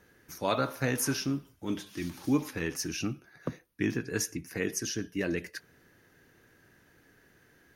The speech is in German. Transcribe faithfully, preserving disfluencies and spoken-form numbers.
Im Vorderpfälzischen und dem Kurpfälzischen bildet es die pfälzische Dialektgruppe.